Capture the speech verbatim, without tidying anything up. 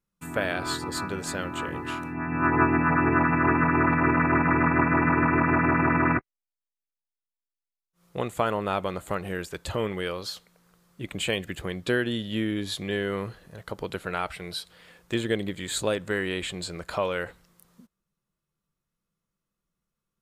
fast. Listen to the sound change. One final knob on the front here is the tone wheels. You can change between dirty, used, new, and a couple of different options. These are going to give you slight variations in the color.